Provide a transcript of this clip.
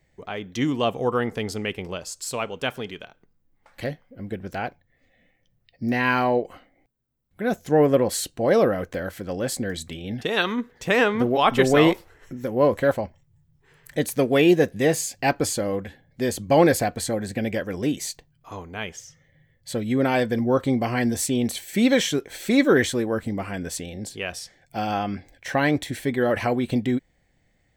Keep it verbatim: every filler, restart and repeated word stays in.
I do love ordering things and making lists, so I will definitely do that. Okay, I'm good with that. Now, I'm going to throw a little spoiler out there for the listeners, Dean. Tim, Tim, the, watch the yourself. Way, the, whoa, careful. It's the way that this episode, this bonus episode, is going to get released. Oh, nice. So you and I have been working behind the scenes, feverishly, feverishly working behind the scenes. Yes. Um, trying to figure out how we can do